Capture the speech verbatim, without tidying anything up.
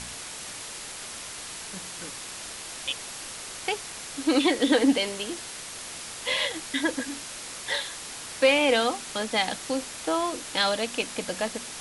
Sí, lo entendí. Pero, o sea, justo ahora que, que tocas